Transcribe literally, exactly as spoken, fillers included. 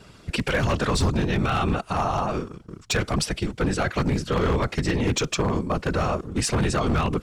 taký prehľad rozhodne nemám a čerpám z takých úplne základných zdrojov a keď je niečo, čo ma teda vyslovene zaujíma alebo